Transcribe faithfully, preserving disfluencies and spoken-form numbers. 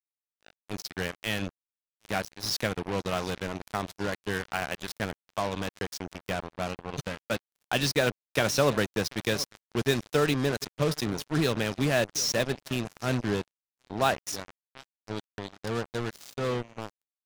Instagram. And guys, this is kind of the world that I live in. I'm the comms director. I, I just kind of follow metrics and geek out about it a little bit. But I just got to kind of celebrate this because within thirty minutes of posting this reel, man, we had seventeen hundred likes. Yeah. It was crazy. There were, there were so much